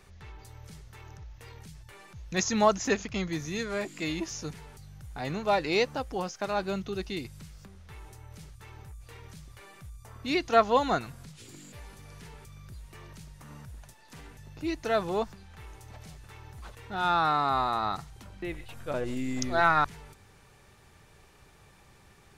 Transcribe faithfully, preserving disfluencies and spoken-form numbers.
Nesse modo você fica invisível, é? Que isso? Aí não vale. Eita porra, os caras lagando tudo aqui. Ih, travou, mano. Ih, travou. Ah. David caiu. Ah.